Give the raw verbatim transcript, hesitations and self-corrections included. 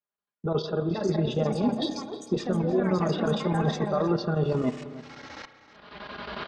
dels servicis higiènics i s'envien a la xarxa municipal de sanejament.